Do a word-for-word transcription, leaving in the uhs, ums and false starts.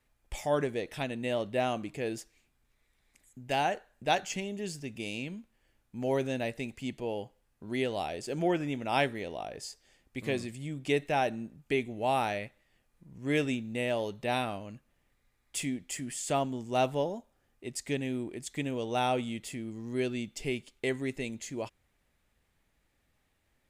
part of it kind of nailed down, because that that changes the game more than I think people realize, and more than even I realize. Because mm. if you get that big why really nailed down to to some level, it's going to it's going to allow you to really take everything to a